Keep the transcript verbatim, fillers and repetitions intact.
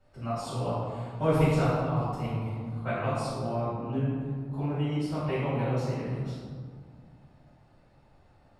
Så har vi fixat allting själva, så nu kommer vi snart bli igång, eller vad säger du, Niklas?